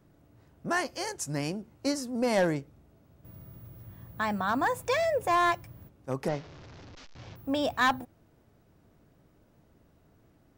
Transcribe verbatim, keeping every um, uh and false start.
My aunt's name is Mary. I'm almost done, Zach. Okay. Me up.